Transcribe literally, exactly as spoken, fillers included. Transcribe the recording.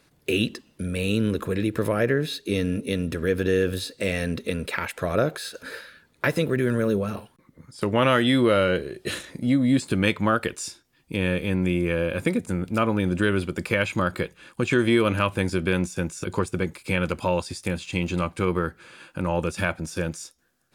eight main liquidity providers in, in derivatives and in cash products, I think we're doing really well. So Juanar, you uh, you used to make markets in, in the, uh, I think it's in, not only in the derivatives, but the cash market. What's your view on how things have been since, of course, the Bank of Canada policy stance changed in October and all that's happened since?